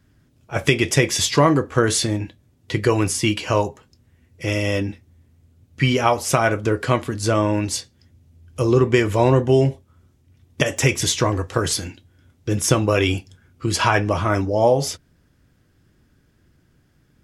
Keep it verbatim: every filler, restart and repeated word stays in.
I think it takes a stronger person to go and seek help and be outside of their comfort zones, a little bit vulnerable. That takes a stronger person than somebody who's hiding behind walls.